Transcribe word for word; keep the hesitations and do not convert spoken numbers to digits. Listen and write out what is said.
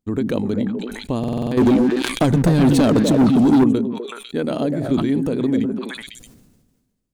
Company അടുത്ത ആഴ്ച അടച്ചു കൊടുക്കുന്നത് കൊണ്ട് ഞാൻ ആകെ ഹൃദയം തകർന്നിരിക്കുന്നു.